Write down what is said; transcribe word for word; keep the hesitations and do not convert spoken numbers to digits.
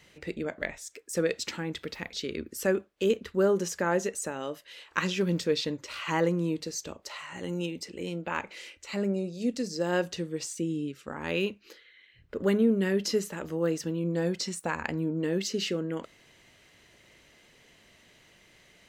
put you at risk. So it's trying to protect you. So it will disguise itself as your intuition telling you to stop, telling you to lean back, telling you you deserve to receive, right? But when you notice that voice, when you notice that and you notice you're not